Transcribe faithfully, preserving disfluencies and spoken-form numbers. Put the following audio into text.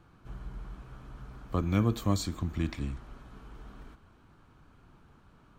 But never trust you completely.